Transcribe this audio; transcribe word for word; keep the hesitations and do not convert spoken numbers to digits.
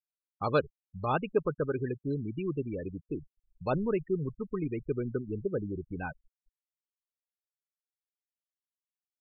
அவர் பாதிக்கப்பட்டவர்களுக்கு நிதியுதவி அறிவித்து வன்முறைக்கு முற்றுப்புள்ளி வைக்க வேண்டும் என்று வலியுறுத்தினார்.